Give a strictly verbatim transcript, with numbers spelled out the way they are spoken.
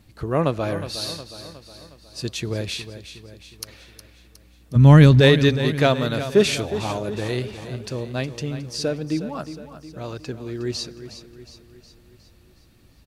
coronavirus situation. Memorial Day didn't become an official holiday until nineteen seventy-one, relatively recently.